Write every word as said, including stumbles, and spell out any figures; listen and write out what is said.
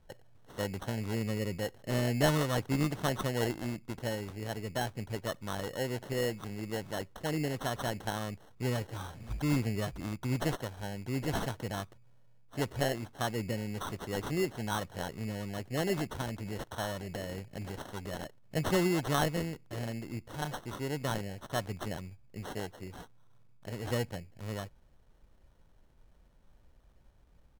started to turn green a little bit. And then we were like, we need to find somewhere to eat because we had to get back and pick up my older kids, and we lived like twenty minutes outside town. We were like, oh, do we even get to eat? Do we just get home? Do we just suck it up? If you're a parent, you've probably been in this situation. Even if you're not a parent, you know, and like, when is it time to just call it a day and just forget it? And so we were driving, and we passed this little diner. It's called the Gym in Syracuse. And it was open. And we were like,